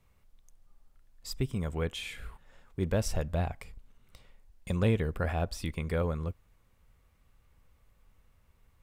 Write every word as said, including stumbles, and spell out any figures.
Speaking of which, we'd best head back. And later, perhaps you can go and look